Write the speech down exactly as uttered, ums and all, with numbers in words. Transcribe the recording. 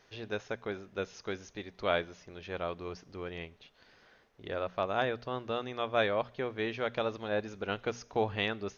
dessa coisa, dessas coisas espirituais, assim, no geral, do, do Oriente. E ela fala, ah, eu tô andando em Nova York e eu vejo aquelas mulheres brancas correndo